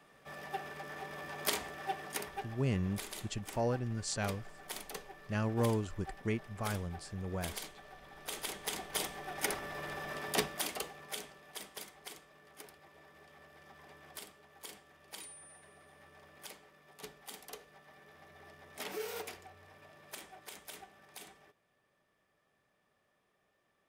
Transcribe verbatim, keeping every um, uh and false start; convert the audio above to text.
The wind, which had fallen in the south, now rose with great violence in the west.